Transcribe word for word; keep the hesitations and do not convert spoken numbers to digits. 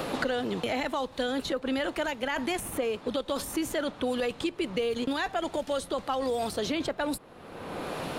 o crânio. É revoltante. Eu primeiro quero agradecer o doutor Cícero Túlio, a equipe dele. Não é pelo compositor Paulo Onça, gente, é pelo